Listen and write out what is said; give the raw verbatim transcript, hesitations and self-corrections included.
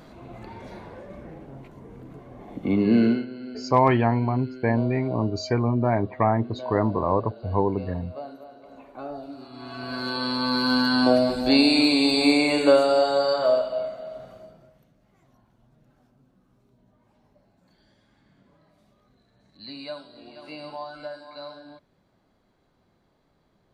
In saw a young man standing on the cylinder and trying to scramble out of the hole again.